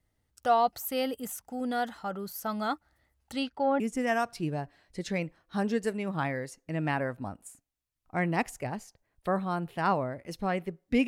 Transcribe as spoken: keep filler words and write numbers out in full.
Topsail स्कुनरहरूसँग त्रिकोण used at Optiva to train hundreds of new hires in a matter of months. Our next guest, Farhan Thawer, is probably the biggest